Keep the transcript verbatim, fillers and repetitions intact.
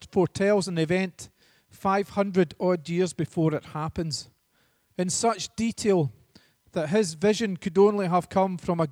foretells an event five hundred odd years before it happens, in such detail that his vision could only have come from a